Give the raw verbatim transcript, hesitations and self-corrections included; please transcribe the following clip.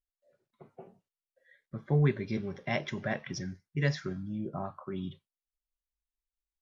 Before we begin with actual baptism, let us renew our creed.